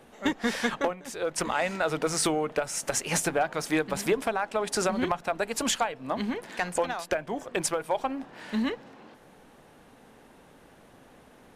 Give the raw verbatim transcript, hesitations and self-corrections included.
Und äh, zum einen, also das ist so das, das erste Werk, was wir, was wir im Verlag, glaube ich, zusammen mhm. gemacht haben. Da geht es um Schreiben, ne? Mhm, ganz genau. Und dein Buch in zwölf Wochen. Mhm.